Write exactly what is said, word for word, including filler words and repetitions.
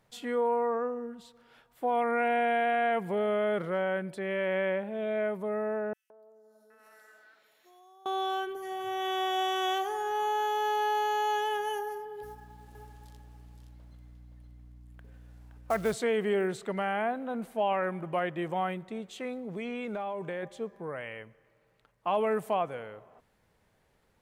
yours forever and ever. At the Savior's command, informed by divine teaching, we now dare to pray. Our Father,